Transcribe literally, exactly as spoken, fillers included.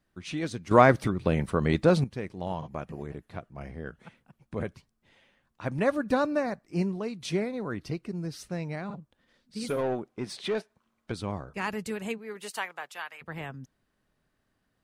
She has a drive-through lane for me. It doesn't take long, by the way, to cut my hair. But I've never done that in late January, taking this thing out. These so it's just bizarre. Got to do it. Hey, we were just talking about John Abraham.